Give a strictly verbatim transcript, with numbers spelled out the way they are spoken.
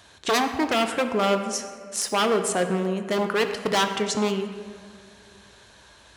Jane pulled off her gloves, swallowed suddenly, then gripped the doctor's knee.